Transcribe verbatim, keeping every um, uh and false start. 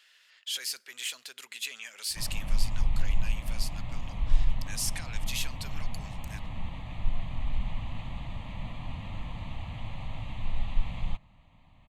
sześćset pięćdziesiąty drugi dzień rosyjskiej inwazji na Ukrainę, inwazji na pełną skalę w dziesiątym roku.